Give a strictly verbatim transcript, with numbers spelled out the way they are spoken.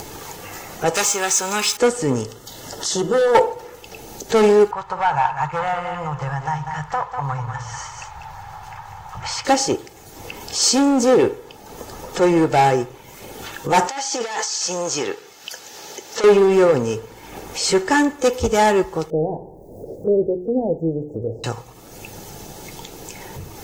私はその一つに希望という言葉が挙げられるのではないかと思います。しかし信じるという場合、私が信じるというように主観的であることは否定できない事実でしょう。